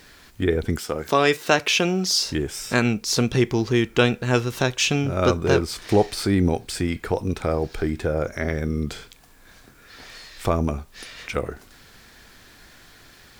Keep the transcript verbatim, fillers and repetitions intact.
Yeah, I think so. Five factions? Yes. And some people who don't have a faction? Uh, but there's that... Flopsy, Mopsy, Cottontail Peter, and Farmer Joe.